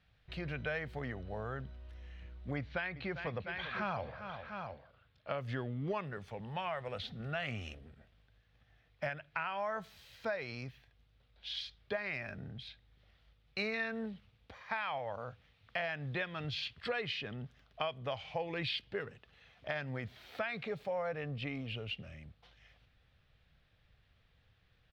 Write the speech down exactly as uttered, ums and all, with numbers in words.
Thank you today for your word. We thank you for the power of your wonderful, marvelous name. And our faith stands in power and demonstration of the Holy Spirit. And we thank you for it in Jesus' name.